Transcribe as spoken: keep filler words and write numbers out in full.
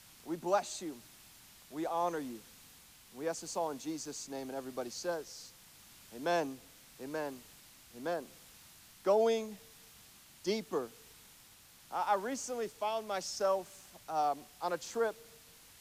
We bless you. We honor you. We ask this all in Jesus' name, and everybody says, amen, amen, amen. Going deeper. I recently found myself um, on a trip